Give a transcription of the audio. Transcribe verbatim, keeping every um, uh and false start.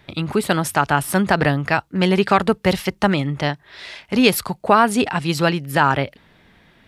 in cui sono stata a Santa Branca me le ricordo perfettamente. Riesco quasi a visualizzare